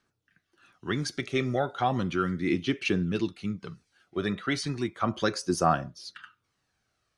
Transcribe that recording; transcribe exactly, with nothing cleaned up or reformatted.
Rings became more common during the Egyptian Middle Kingdom, with increasingly complex designs.